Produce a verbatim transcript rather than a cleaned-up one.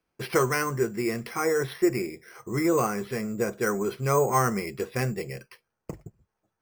surrounded the entire city, realizing that there was no army defending it.